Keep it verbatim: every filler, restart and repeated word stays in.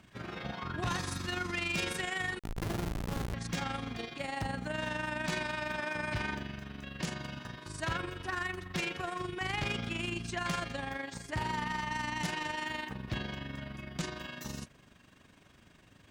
What's the reason it's come together? Sometimes people make each other sad.